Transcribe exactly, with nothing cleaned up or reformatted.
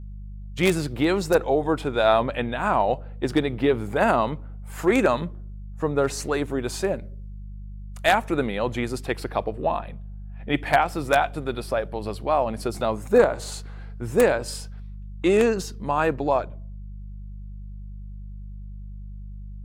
Jesus gives that over to them and now is going to give them freedom from their slavery to sin. After the meal, Jesus takes a cup of wine, and he passes that to the disciples as well, and he says, now this, this is my blood.